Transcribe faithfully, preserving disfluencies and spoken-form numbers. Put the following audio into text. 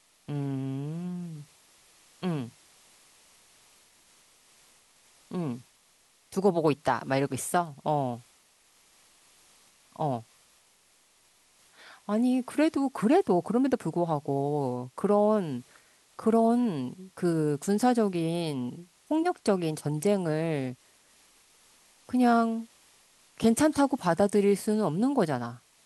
음. 음. 음. 두고 보고 있다. 막 이러고 있어? 어. 어. 아니, 그래도, 그래도, 그럼에도 불구하고, 그런, 그런, 그, 군사적인, 폭력적인 전쟁을 그냥 괜찮다고 받아들일 수는 없는 거잖아.